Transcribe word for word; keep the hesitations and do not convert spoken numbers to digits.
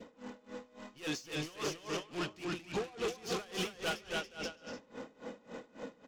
Y el Señor multiplicó a los israelitas